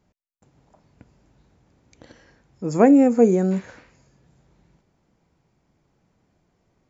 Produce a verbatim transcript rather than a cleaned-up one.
звание военных